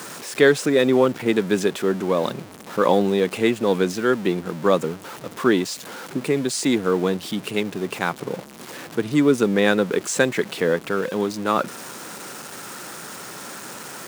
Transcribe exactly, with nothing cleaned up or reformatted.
Scarcely anyone paid a visit to her dwelling, her only occasional visitor being her brother, a priest, who came to see her when he came to the capital. But he was a man of eccentric character and was not